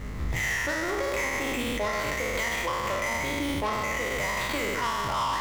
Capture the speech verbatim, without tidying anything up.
Removing S C P one six dash one from S C P one six dash two column off.